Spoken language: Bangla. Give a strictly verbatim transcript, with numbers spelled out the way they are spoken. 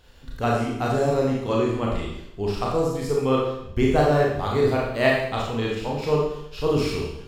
কাজী আজাহার আলী কলেজ মাঠে ও সাতাশ ডিসেম্বর বেতাগায় বাগেরহাট এক আসনের সংসদ সদস্য